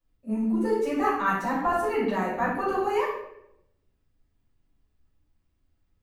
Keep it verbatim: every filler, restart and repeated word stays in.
ᱩᱱᱠᱩ ᱫᱚ ᱪᱮᱫᱟᱜ ᱟᱪᱟᱨ ᱯᱟᱥᱮ ᱨᱮ ᱰᱨᱟᱭᱯᱟᱨ ᱠᱚ ᱫᱚᱦᱚᱭᱟ ?